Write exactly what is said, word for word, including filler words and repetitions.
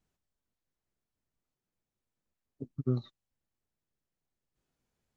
うん。